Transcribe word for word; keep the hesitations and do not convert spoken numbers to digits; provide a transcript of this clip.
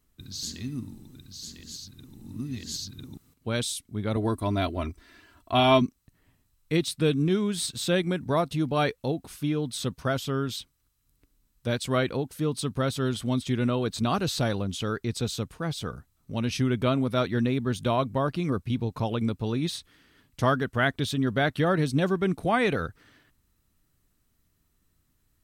Wes, we got to work on that one. Um, it's the news segment brought to you by Oakfield Suppressors. That's right, Oakfield Suppressors wants you to know it's not a silencer, it's a suppressor. Want to shoot a gun without your neighbor's dog barking or people calling the police? Target practice in your backyard has never been quieter.